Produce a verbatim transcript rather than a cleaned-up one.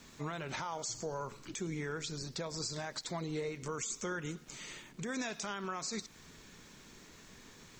rented house for two years, as it tells us in Acts twenty-eight, verse thirty. During that time, around sixty